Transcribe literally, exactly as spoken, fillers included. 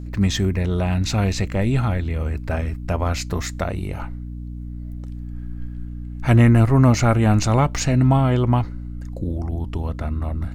rytmisyydellään sai sekä ihailijoita että vastustajia. Hänen runosarjansa Lapsen maailma kuuluu tuotannon